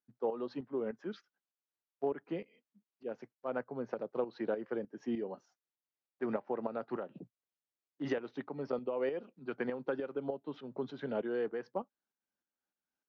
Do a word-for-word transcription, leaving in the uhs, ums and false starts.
y todos los influencers, porque ya se van a comenzar a traducir a diferentes idiomas de una forma natural. Y ya lo estoy comenzando a ver. Yo tenía un taller de motos, un concesionario de Vespa,